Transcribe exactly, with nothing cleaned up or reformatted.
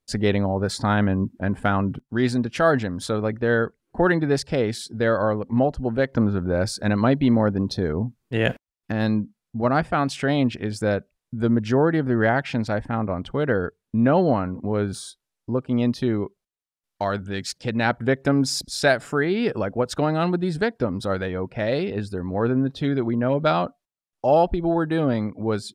investigating all this time and, and found reason to charge him. So like there, according to this case, there are multiple victims of this, and it might be more than two. Yeah. And what I found strange is that the majority of the reactions I found on Twitter, no one was looking into, are these kidnapped victims set free? Like, what's going on with these victims? Are they okay? Is there more than the two that we know about? All people were doing was